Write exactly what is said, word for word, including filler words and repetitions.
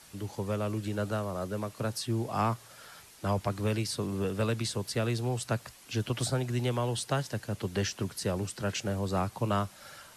Ducho veľa ľudí nadáva na demokraciu a naopak velí, velebí socializmus, tak že toto sa nikdy nemalo stať, takáto deštrukcia lustračného zákona